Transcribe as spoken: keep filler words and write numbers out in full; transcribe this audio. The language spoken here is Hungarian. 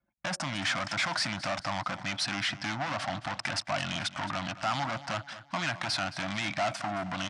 Ezt a műsort a sokszínű tartalmakat népszerűsítő Vodafone Podcast Pioneers programja támogatta, aminek köszönhetően még átfogóbban